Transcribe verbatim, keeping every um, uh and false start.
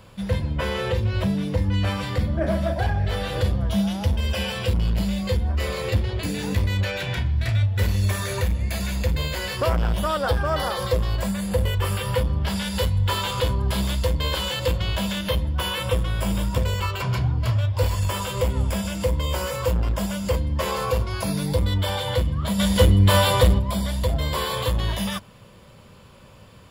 Sola, sola, sola.